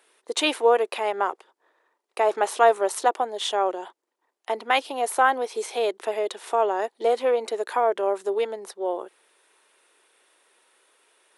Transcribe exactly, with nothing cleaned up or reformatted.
The chief warder came up, gave Maslova a slap on the shoulder, and making a sign with his head for her to follow, led her into the corridor of the women's ward.